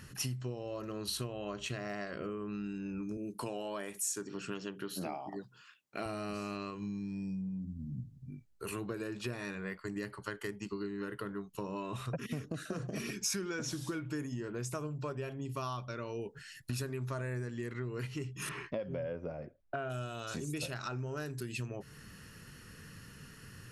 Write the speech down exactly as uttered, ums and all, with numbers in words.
Tipo, non so, c'è um, un Coez, ti faccio un esempio stupido. No. Um, robe del genere, quindi ecco perché dico che mi vergogno un po' sul, su quel periodo. È stato un po' di anni fa, però bisogna imparare dagli errori. Eh beh, sai. Uh, invece sta. Al momento, diciamo,